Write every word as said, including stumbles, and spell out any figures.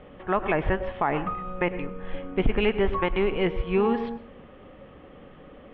Unlock license file menu. Basically this menu is used